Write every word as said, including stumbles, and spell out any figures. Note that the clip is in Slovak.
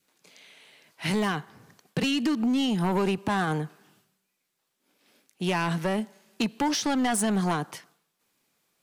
Hľa, prídu dni, hovorí Pán, Jahve, i pošlem na zem hlad.